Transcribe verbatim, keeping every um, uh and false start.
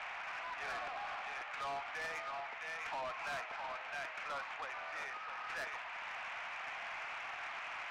Yeah, yeah. Long day, long day, hard night, hard night, blood, sweat, tears, sex.